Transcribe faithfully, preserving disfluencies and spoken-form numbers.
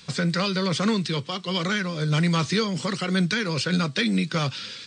Central de los anuncios, Paco Barrero, en la animación, Jorge Armenteros, en la técnica,